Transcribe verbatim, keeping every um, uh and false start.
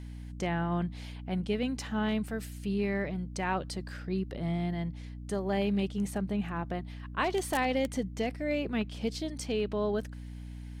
down and giving time for fear and doubt to creep in and delay making something happen, I decided to decorate my kitchen table with